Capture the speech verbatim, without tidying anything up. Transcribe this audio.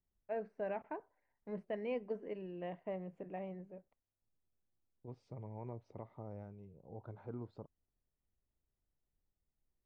أه بصراحة مستنية الجزء الخامس اللي هينزل. بص انا وانا بصراحه يعني هو كان حلو بصراحه.